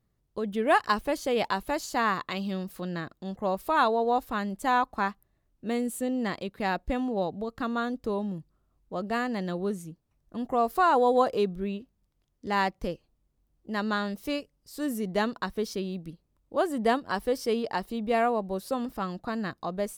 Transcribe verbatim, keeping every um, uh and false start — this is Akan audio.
Odwira Afahyɛ yɛ afahyɛ a ahemfo na nkurɔfo a wɔwɔ Fanta Akwa mansin na Akuapem wɔ Bokamantong mu wɔ Ghana na wodzi. Nkurɔfo a wɔwɔ Ebiri, Latɛ, na Mamfe nso dzi dɛm afahyɛ yi bi. Wodzi dɛm afahyɛ yi afe biara wɔ bosom Fankwa na ɔbɛsɛ.